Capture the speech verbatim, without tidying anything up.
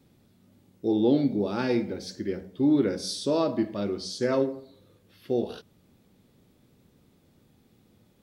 O longo ai das criaturas sobe para o céu, forrado